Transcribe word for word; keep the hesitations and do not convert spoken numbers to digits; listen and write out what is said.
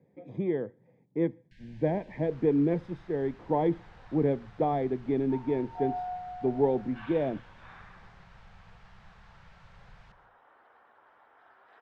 here, if that had been necessary, Christ would have died again and again since the world began.